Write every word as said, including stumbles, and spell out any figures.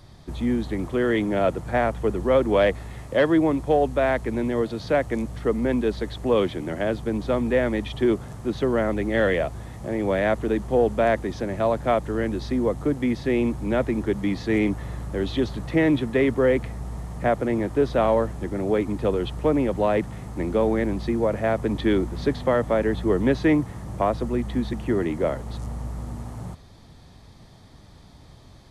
It's used in clearing uh, the path for the roadway. Everyone pulled back, and then there was a second tremendous explosion. There has been some damage to the surrounding area. Anyway, after they pulled back, they sent a helicopter in to see what could be seen. Nothing could be seen. There's just a tinge of daybreak happening at this hour. They're going to wait until there's plenty of light and then go in and see what happened to the six firefighters who are missing, possibly two security guards.